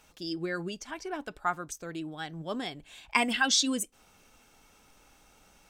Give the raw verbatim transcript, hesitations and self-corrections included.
where we talked about the Proverbs thirty-one woman and how she was